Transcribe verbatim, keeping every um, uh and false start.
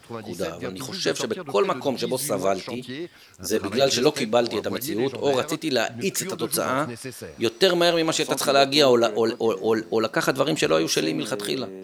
ואני חושב שבכל מקום שבו סבלתי, זה בגלל שלא קיבלתי את המציאות, או רציתי להאיץ את התוצאה יותר מהר ממה שהייתה צריכה להגיע, או לקחת דברים שלא היו שלי מלכתחילה.